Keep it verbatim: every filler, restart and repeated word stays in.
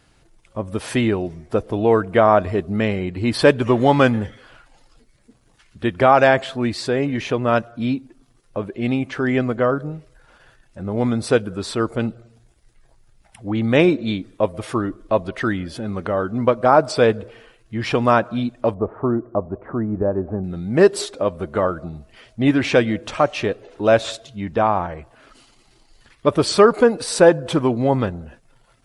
of the field that the Lord God had made. He said to the woman, "Did God actually say you shall not eat of any tree in the garden?" And the woman said to the serpent, "We may eat of the fruit of the trees in the garden, but God said, you shall not eat of the fruit of the tree that is in the midst of the garden, neither shall you touch it, lest you die." But the serpent said to the woman,